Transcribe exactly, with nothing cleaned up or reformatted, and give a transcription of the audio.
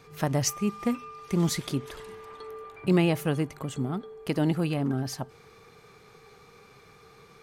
Φανταστείτε τη μουσική του. Είμαι η Αφροδίτη Κοσμά και τον ήχο για εμάς